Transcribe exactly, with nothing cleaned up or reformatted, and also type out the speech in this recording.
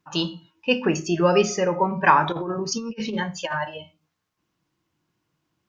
che questi lo avessero comprato con lusinghe finanziarie.